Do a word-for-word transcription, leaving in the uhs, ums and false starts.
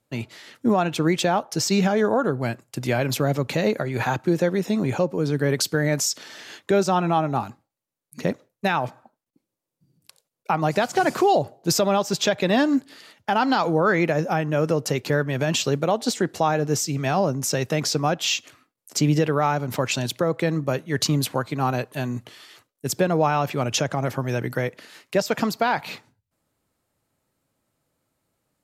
We wanted to reach out to see how your order went. Did the items arrive okay? Are you happy with everything? We hope it was a great experience. Goes on and on and on. Okay. Now, I'm like, that's kind of cool. There's someone else is checking in, and I'm not worried. I, I know they'll take care of me eventually, but I'll just reply to this email and say, thanks so much. The T V did arrive. Unfortunately, it's broken, but your team's working on it, and it's been a while. If you want to check on it for me, that'd be great. Guess what comes back?